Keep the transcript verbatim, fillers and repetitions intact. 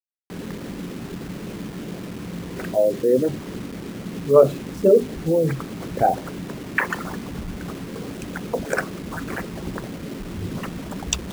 All in favor? Rush. Silk. One. Pat.